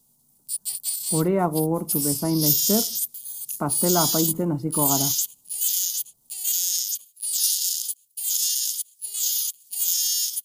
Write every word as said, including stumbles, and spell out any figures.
Orea gogortu bezain laster, pastela apaintzen hasiko gara.